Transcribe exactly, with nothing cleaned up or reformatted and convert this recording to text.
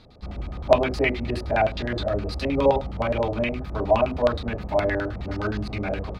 Public safety dispatchers are the single vital link for law enforcement, fire, and emergency medical